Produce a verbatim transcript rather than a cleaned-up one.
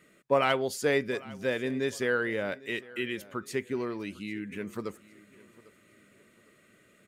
But I will say that will that say in this area, in this it, area it is particularly huge. And for the